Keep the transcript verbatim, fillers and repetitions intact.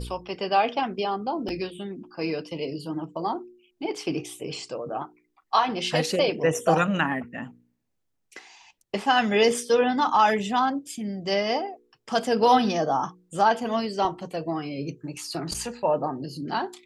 sohbet ederken bir yandan da gözüm kayıyor televizyona falan. Netflix'te işte o da. Aynı şey şey, restoran nerede? Efendim restoranı Arjantin'de, Patagonya'da. Zaten o yüzden Patagonya'ya gitmek istiyorum. Sırf o adam yüzünden.